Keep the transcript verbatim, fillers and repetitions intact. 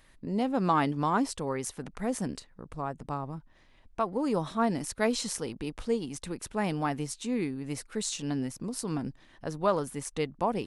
"Never mind my stories for the present," replied the barber. "But will your Highness graciously be pleased to explain why this Jew, this Christian, and this Mussulman, as well as this dead body,